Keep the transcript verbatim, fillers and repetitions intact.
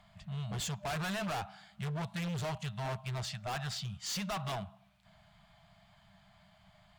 Hum. Mas seu pai vai lembrar. Eu botei uns outdoor aqui na cidade assim, cidadão.